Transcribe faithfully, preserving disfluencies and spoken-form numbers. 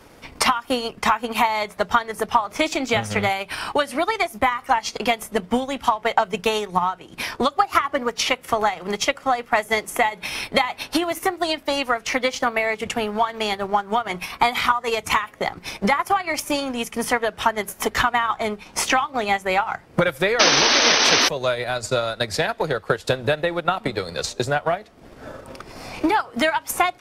talking talking heads, the pundits, the politicians yesterday, mm-hmm. was really this backlash against the bully pulpit of the gay lobby. Look what happened with Chick-fil-A when the Chick-fil-A president said that he was simply in favor of traditional marriage between one man and one woman, and how they attack them. That's why you're seeing these conservative pundits to come out and strongly as they are. But if they are looking at Chick-fil-A as uh, an example here, Kristen, then they would not be doing this. Isn't that right? No, they're upset